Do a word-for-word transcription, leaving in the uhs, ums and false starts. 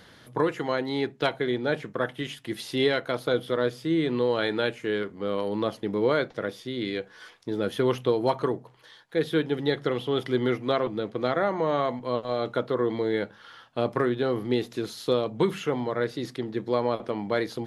Впрочем, они так или иначе практически все касаются России, ну а иначе у нас не бывает России, не знаю, всего, что вокруг. Сегодня в некотором смысле международная панорама, которую мы проведем вместе с бывшим российским дипломатом Борисом